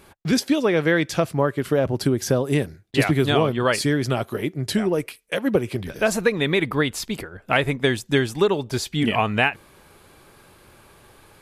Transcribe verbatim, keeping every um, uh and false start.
this feels like a very tough market for Apple to excel in. Just yeah, because no, one, you're right. Siri's not great, and two, yeah. like everybody can do this. That's the thing. They made a great speaker. I think there's there's little dispute yeah. on that.